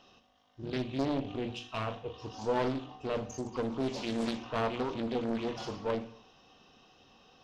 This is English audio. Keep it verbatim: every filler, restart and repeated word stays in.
Leibling Bridge are a football club who compete in the Carlow Intermediate Football